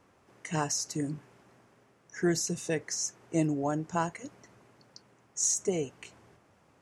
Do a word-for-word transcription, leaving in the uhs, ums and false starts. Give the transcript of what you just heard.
Costume: crucifix in one pocket, stake